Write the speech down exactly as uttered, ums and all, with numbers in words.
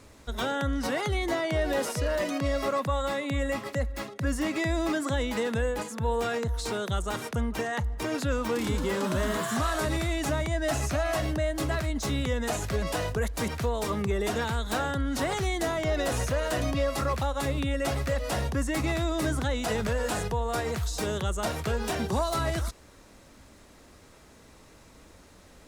Angelina emesen Evropaga еліктеп, біз екеуміз қайдеміз, болайықшы қазақтың тәтті жұбы екеуміз. Мона Лиза емессің, мен да Винчи емеспін, Брэд Питт болғым келеді. Анжелина емессің, Европаға еліктеп, біз екеуміз қайдеміз, болайықшы қазақтың, болайық